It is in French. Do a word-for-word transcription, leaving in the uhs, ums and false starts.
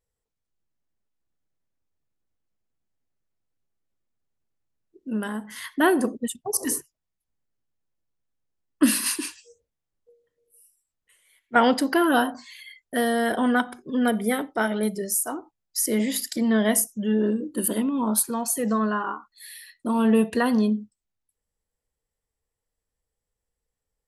Bah, bah, donc, je pense que c'est- bah, en tout cas, euh, on a, on a bien parlé de ça. C'est juste qu'il ne reste de, de vraiment se lancer dans la, dans le planning.